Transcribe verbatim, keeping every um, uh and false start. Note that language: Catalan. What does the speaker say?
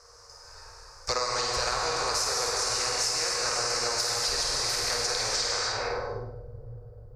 però reiterava la seva exigència de retirar els fitxers modificats en euskera.